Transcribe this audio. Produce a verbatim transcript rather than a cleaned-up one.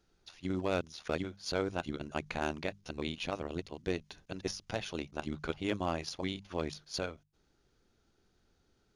Few words for you so that you and I can get to know each other a little bit, and especially that you could hear my sweet voice, so